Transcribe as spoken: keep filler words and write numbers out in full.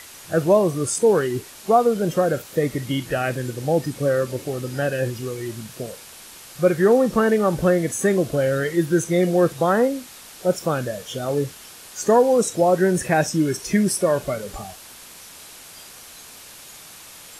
as well as the story, rather than try to fake a deep dive into the multiplayer before the meta has really even formed. But if you're only planning on playing it single player, is this game worth buying? Let's find out, shall we? Star Wars Squadrons casts you as two starfighter pilots.